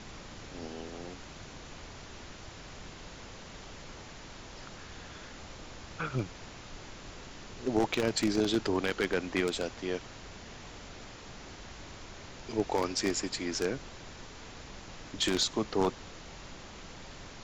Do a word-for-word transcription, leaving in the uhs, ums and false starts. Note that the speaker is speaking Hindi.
वो क्या चीज़ है जो धोने पे गंदी हो जाती है? वो कौन सी ऐसी चीज़ है जिसको धो